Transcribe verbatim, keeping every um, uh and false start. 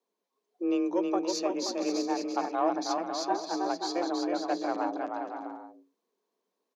Ningú pot ser discriminat per raó de sexe en l'accés a un lloc de treball.